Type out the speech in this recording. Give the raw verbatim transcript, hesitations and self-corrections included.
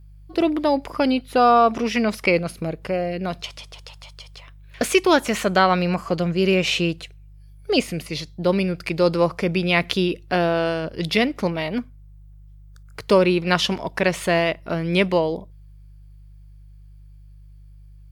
Drobnou pchanica v Ružinovskej jednosmerke. No ťa, ťa, ťa, ťa, ťa, ťa. Situácia sa dala mimochodom vyriešiť, myslím si, že do minútky, do dvoch, keby nejaký uh, gentleman, ktorý v našom okrese uh, nebol